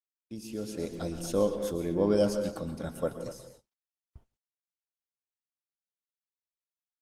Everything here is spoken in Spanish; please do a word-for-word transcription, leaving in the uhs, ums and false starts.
El edificio se alzó sobre bóvedas y contrafuertes.